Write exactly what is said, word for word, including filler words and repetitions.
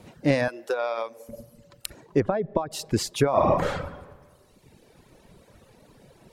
And uh, if I botch this job,